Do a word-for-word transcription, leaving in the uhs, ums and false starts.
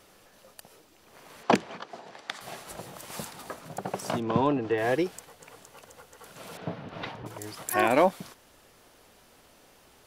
Simone and Daddy. Here's the paddle.